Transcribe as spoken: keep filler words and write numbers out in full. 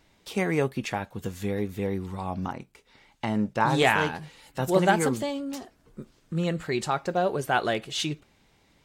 karaoke track with a very, very raw mic. And that yeah. is like, that's well, that's be your... something me and Pri talked about, was that like she